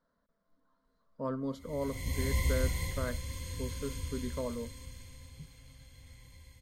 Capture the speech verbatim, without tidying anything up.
Almost all of the Great Bear Track goes west through the hollow.